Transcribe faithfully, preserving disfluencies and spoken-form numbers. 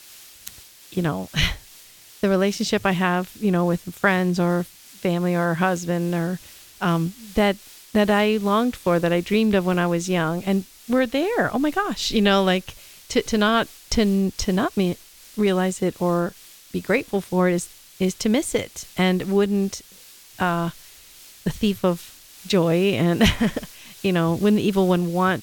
you know, the relationship I have, you know, with friends or family or husband or um, that that I longed for, that I dreamed of when I was young, and we're there. Oh my gosh, you know, like to, to not to to not me realize it or be grateful for it is is to miss it. And wouldn't uh, the thief of joy and you know, wouldn't the evil one want